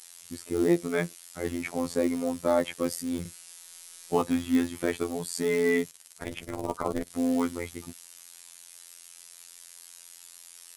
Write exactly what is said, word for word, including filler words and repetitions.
do esqueleto, né? A gente consegue montar, tipo assim, quantos dias de festa vão ser, a gente vê um local depois, mas a gente tem que